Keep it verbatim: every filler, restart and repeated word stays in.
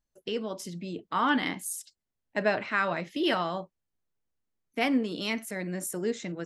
able to be honest about how I feel, then the answer and the solution was